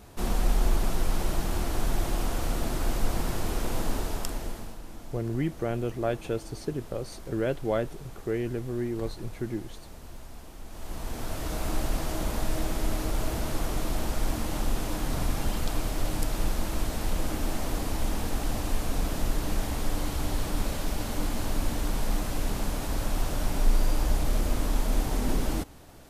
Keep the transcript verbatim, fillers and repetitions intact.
When rebranded Leicester City Bus, a red, white and grey livery was introduced.